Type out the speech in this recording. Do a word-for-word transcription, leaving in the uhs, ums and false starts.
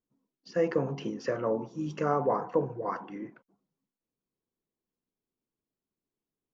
西貢田石路依家橫風橫雨